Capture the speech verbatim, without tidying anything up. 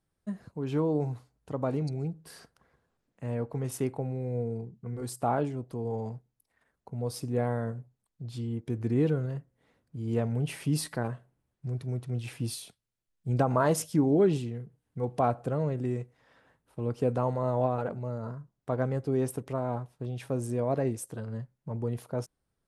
Hoje eu trabalhei muito. É, eu comecei como no meu estágio, eu tô como auxiliar de pedreiro, né? E é muito difícil, cara. Muito, muito, muito difícil. Ainda mais que hoje, meu patrão, ele falou que ia dar uma hora, uma pagamento extra pra, pra gente fazer hora extra, né? Uma bonificação.